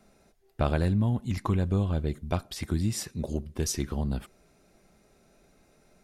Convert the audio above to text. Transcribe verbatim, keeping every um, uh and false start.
Parallèlement, il collabore avec Bark Psychosis, groupe d'assez grande influence.